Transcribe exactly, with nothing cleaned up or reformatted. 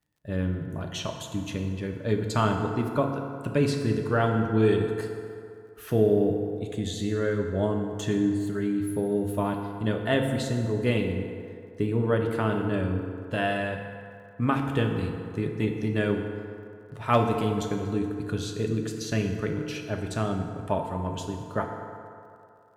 Um, like shops do change over, over time, but they've got the, the basically the groundwork for Yakuza zero, one, two, three, four, five, you know, every single game, they already kind of know their map, don't they? They, they, they know how the game is going to look because it looks the same pretty much every time, apart from obviously the gra-